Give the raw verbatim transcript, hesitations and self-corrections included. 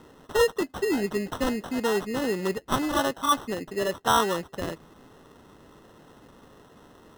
Post twos in Stone Kudo's name with I'm not a Cosmo to get a Star Wars shirt.